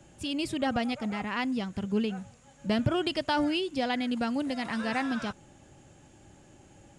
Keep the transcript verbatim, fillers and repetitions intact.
Sini sudah banyak kendaraan yang terguling. Dan perlu diketahui, jalan yang dibangun dengan anggaran mencapai